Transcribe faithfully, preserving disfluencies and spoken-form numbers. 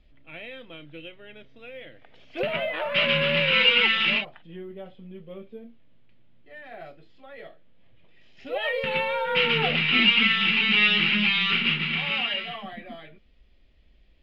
I am. I'm delivering a Slayer. Oh, did you hear we got some new boats in? Yeah, the Slayer. Slayer! Alright, alright, alright.